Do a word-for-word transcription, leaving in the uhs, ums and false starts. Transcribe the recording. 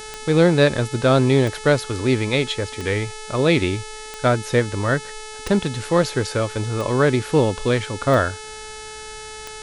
We learned that as the Dawn Noon Express was leaving H yesterday, a lady, God save the mark, attempted to force herself into the already full palatial car.